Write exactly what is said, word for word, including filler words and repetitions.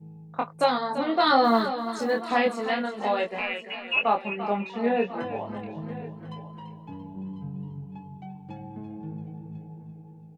각자 혼자 지내 잘 지내는 거에 대한 가 점점 중요해지는 것 같아.